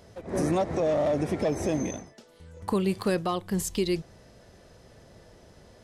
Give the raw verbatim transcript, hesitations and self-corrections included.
It's not a difficult thing. Koliko je balkanski region